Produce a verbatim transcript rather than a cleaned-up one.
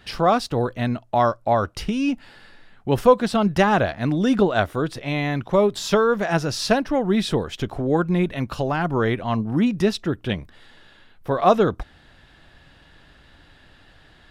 Trust, or N R R T, will focus on data and legal efforts and, quote, serve as a central resource to coordinate and collaborate on redistricting for other